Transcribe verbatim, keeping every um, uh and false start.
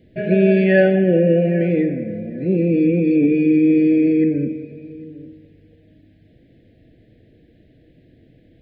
يوم الدين